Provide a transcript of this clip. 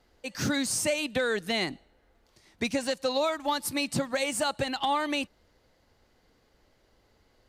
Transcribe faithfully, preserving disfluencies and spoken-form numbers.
a crusader then. Because if the Lord wants me to raise up an army